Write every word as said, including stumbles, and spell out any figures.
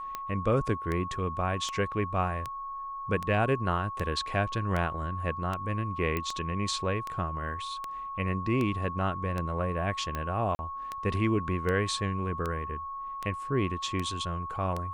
and both agreed to abide strictly by it, but doubted not that as Captain Ratlin had not been engaged in any slave commerce, and indeed had not been in the late action at all, that he would be very soon liberated, and free to choose his own calling.